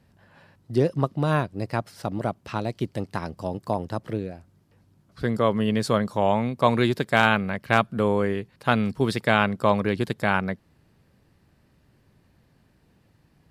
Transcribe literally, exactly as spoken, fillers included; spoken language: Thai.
เยอะมากๆนะครับสำหรับภารกิจต่างๆของกองทัพเรือซึ่งก็มีในส่วนของกองเรือยุทธการนะครับโดยท่านผู้บัญชาการกองเรือยุทธการนะ